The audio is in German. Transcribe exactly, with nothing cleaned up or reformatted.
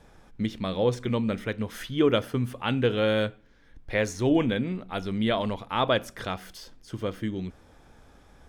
mich mal rausgenommen, dann vielleicht noch vier oder fünf andere Personen, also mir auch noch Arbeitskraft zur Verfügung.